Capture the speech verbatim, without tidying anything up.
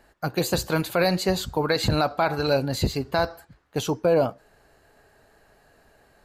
Aquestes transferències cobreixen la part de la necessitat que supera.